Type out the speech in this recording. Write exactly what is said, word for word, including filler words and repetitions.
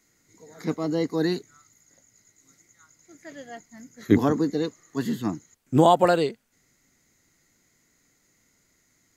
खेपादाई करी घर भितर पशिछन। नुआपड़ा रे